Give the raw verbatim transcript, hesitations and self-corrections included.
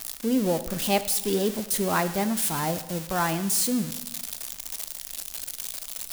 We will perhaps be able to identify O'Brien soon.